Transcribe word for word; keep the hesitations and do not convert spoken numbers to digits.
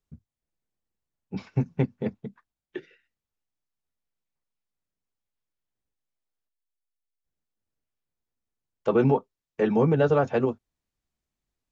طب الم... المهم انها طلعت حلوه.